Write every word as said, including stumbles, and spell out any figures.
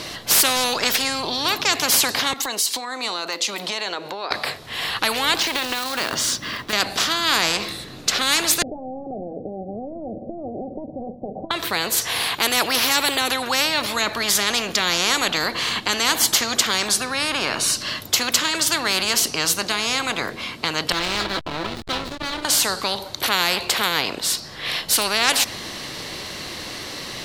So if you look at the circumference formula that you would get in a book, I want you to notice that pi times the circumference, and that we have another way of representing diameter, and that's two times the radius. Two times the radius is the diameter, and the diameter goes around the circle pi times. So that